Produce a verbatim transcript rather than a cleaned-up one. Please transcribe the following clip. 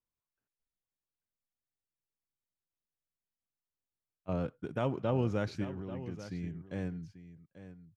Uh, th- that w- that was actually a really good scene, and